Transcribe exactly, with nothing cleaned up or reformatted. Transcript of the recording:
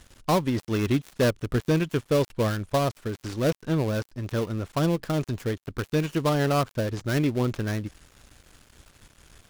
Obviously, at each step, the percentage of feldspar and phosphorus is less and less until in the final concentrates the percentage of iron oxide is ninety-one to ninety.